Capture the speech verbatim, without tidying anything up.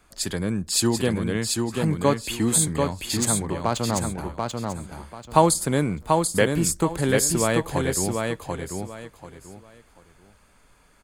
지르는 지옥의 문을 한껏 비웃으며 지상으로 빠져나온다. 빠져나온다. 파우스트는 메피스토펠레스와의 거래로